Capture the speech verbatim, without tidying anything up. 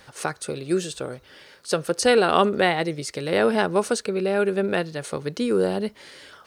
faktuelle user story, som fortæller om, hvad er det, vi skal lave her, hvorfor skal vi lave det, hvem er det, der får værdi ud af det,